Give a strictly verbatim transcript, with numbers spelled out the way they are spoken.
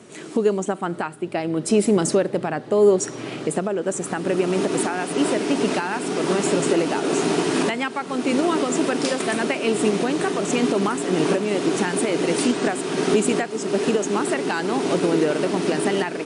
Juguemos la fantástica y muchísima suerte para todos. Estas balotas están previamente pesadas y certificadas por nuestros delegados. La ñapa continúa con Supergiros. Gánate el cincuenta por ciento más en el premio de tu chance de tres cifras. Visita tu Supergiros más cercano o tu vendedor de confianza en la región.